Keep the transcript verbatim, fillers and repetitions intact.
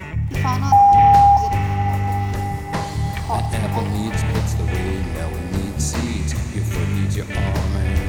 Final An apple needs puts the way melon needs seeds. Your foot needs your arm and